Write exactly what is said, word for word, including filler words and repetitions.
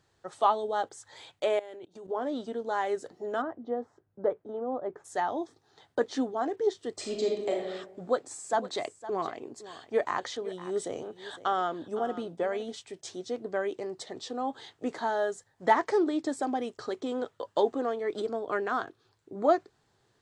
or follow-ups, and you want to utilize not just the email itself, but you want to be strategic in what subject lines you're actually using. Um, you want to be very strategic, very intentional, because that can lead to somebody clicking open on your email or not. What